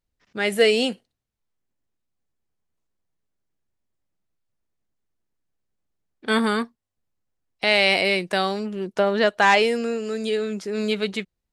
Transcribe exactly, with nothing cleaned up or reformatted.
Mas aí, aham. É, é, então, então já tá aí no, no ni- um nível de